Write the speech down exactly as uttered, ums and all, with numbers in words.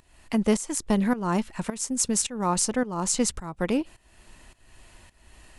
And this has been her life ever since Mister Rossiter lost his property?